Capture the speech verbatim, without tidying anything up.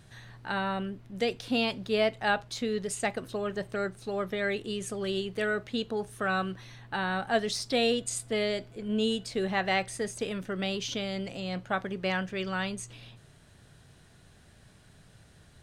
um, that can't get up to the second floor, the third floor very easily. There are people from uh, other states that need to have access to information and property boundary lines.